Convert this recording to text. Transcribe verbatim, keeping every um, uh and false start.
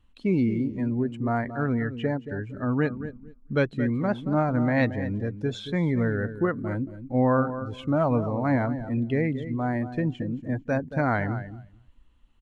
key in which my earlier chapters are written. But you must not imagine that this singular equipment, or the smell of the lamp, engaged my attention at that time.